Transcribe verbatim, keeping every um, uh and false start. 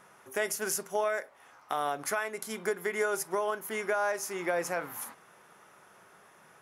Thanks for the support. I'm trying to keep good videos rolling for you guys, so you guys have